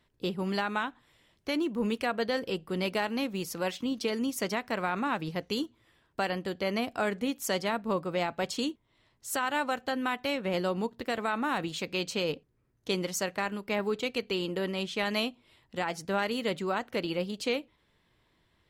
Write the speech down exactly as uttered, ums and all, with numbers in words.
એ હુમલામાં તેની ભૂમિકા બદલ એક ગુનેગારને વીસ વર્ષની જેલની સજા કરવામાં આવી હતી, પરંતુ તેને અડધી જ સજા ભોગવ્યા પછી સારા વર્તન માટે વહેલો મુક્ત કરવામાં આવી શકે છે. કેન્દ્ર સરકારનું કહેવું છે કે તે ઇન્ડોનેશિયાને રાજદ્વારી રજૂઆત કરી રહી છે